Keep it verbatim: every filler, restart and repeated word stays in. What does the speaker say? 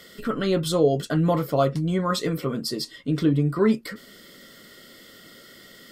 frequently absorbed and modified numerous influences, including Greek,